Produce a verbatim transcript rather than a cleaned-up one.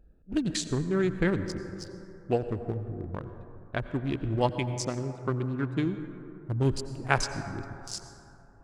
What an extraordinary affair this is, Walter Thornton remarked, after we had been walking in silence for a minute or two. A most ghastly business.